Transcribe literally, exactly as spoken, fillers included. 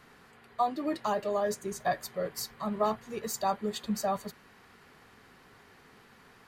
Underwood idolized these experts and rapidly established himself as